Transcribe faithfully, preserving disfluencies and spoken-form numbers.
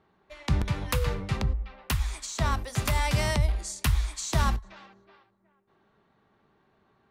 Sharp as daggers.